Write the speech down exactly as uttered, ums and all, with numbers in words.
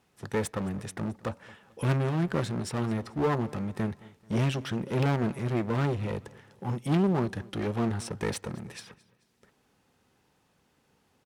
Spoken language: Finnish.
testamentista, mutta olemme aikaisemmin saaneet huomata, miten Jeesuksen elämän eri vaiheet on ilmoitettu jo vanhassa testamentissa.